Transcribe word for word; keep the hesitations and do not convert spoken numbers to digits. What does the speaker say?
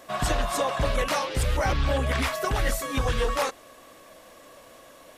To the top of your lungs, grab all your peeps. Don't wanna see you on your work.